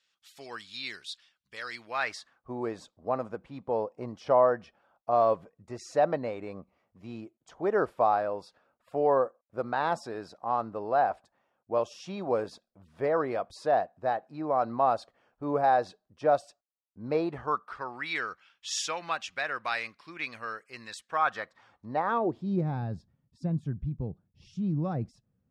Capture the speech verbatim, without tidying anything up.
for years. Bari Weiss, who is one of the people in charge of disseminating the Twitter files for the masses on the left, well, she was very upset that Elon Musk, who has just made her career so much better by including her in this project, now he has censored people she likes